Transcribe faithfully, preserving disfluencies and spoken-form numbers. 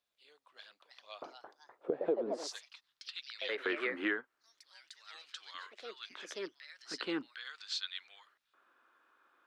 Here, Grandpapa. For heaven's sake, take me away from here. Home to our village. I can't. I can't bear this anymore.